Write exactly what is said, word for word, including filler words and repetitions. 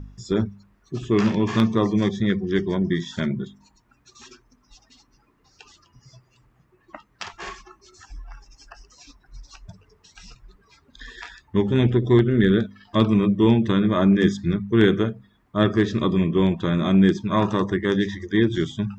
ise bu sorunu ortadan kaldırmak için yapılacak olan bir işlemdir. Nokta nokta koyduğum yere adını, doğum tarihini ve anne ismini, buraya da arkadaşın adını, doğum tarihini, anne ismini alt alta gelecek şekilde yazıyorsun.